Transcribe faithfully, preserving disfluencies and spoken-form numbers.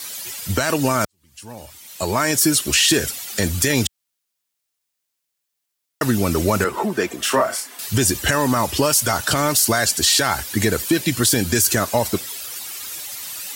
Battle lines will be drawn, alliances will shift, and danger everyone to wonder who they can trust. Visit ParamountPlus.com slash The Shot to get a fifty percent discount off the...